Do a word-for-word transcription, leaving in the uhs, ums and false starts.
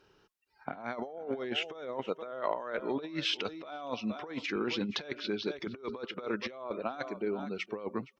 I have always felt that there are at least a thousand preachers in Texas that could do a much better job than I could do on this program.